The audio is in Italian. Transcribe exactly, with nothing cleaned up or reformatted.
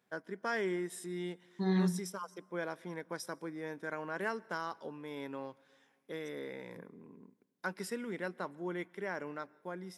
altri paesi, non si Mm. sa se poi alla fine questa poi diventerà una realtà o meno. Ehm, anche se lui in realtà vuole creare una coalizione